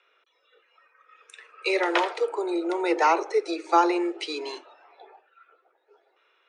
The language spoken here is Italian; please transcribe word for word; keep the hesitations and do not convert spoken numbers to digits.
Era noto con il nome d'arte di Valentini.